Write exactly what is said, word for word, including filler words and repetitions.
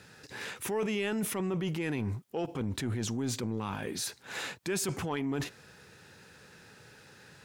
For the end from the beginning, open to his wisdom lies. Disappointment